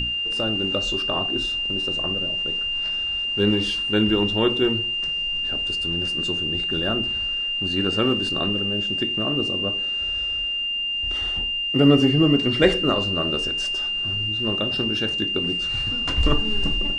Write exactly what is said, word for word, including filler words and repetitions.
sein. Wenn das so stark ist, dann ist das andere auch weg. Wenn, ich, wenn wir uns heute, ich habe das zumindest so für mich gelernt, muss jeder selber ein bisschen, andere Menschen ticken anders, aber wenn man sich immer mit dem Schlechten auseinandersetzt, dann ist man ganz schön beschäftigt damit.